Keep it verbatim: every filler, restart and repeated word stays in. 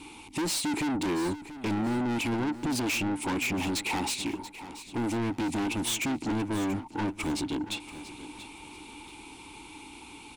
This you can do in no matter what position fortune has cast you, whether it be that of street laborer or president.